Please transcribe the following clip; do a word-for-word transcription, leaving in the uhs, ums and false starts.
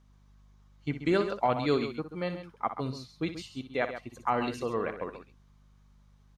He built audio equipment upon which he taped his early solo recordings.